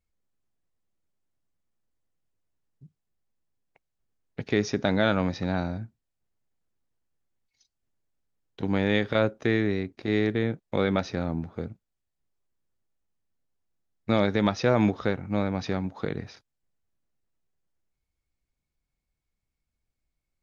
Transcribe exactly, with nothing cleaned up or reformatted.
Es que de Zetangana no me sé nada. ¿Eh? Tú me dejaste de querer o demasiada mujer. No, es demasiada mujer, no demasiadas mujeres.